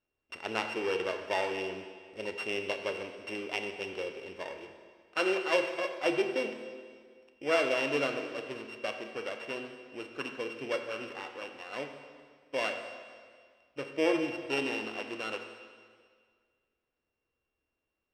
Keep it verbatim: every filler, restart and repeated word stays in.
I'm not too worried about volume in a team that doesn't do anything good in volume. I mean, I, was, I did think where I landed on like his expected production was pretty close to what where he's at right now, but the form he's been in, I did not expect.